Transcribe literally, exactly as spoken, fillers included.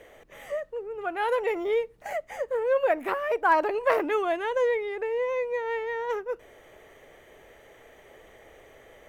หัวหน้าทำอย่างนี้เหมือนฆ่าให้ตายทั้งแผ่นหัวหน้าทำอย่างนี้ได้ยังไงอะ